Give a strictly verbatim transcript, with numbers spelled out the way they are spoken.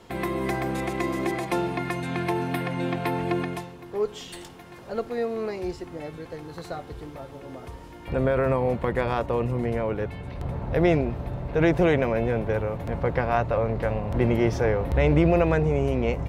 Coach, ano po yung naiisip niya every time nasasapit yung bagong umaga? Na meron akong pagkakataon huminga ulit. I mean, tuloy-tuloy naman yun, pero may pagkakataon kang binigay sa'yo na hindi mo naman hinihingi,